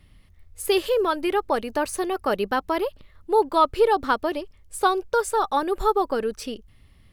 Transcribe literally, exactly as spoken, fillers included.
ସେହି ମନ୍ଦିର ପରିଦର୍ଶନ କରିବା ପରେ, ମୁଁ ଗଭୀର ଭାବରେ ସନ୍ତୋଷ ଅନୁଭବ କରୁଛି।